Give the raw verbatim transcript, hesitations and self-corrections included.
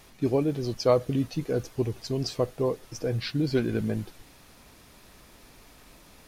Die Rolle der Sozialpolitik als Produktionsfaktor ist ein Schlüsselelement.